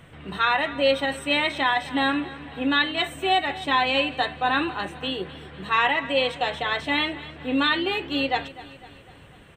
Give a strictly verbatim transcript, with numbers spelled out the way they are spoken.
भारतदेशस्य शासनं हिमालयस्य रक्षायै तत्परम् अस्ति। भारत देश का शासन हिमालय की रक्षा